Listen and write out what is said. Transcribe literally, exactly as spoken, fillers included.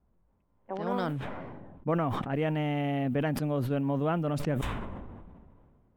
Egunon. Bueno, Ariane bera entzungo zuen moduan, Donostiako